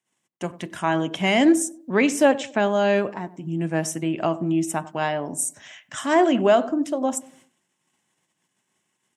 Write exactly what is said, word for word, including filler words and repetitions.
Doctor Kylie Cairns, Research Fellow at the University of New South Wales. Kylie, welcome to Lost.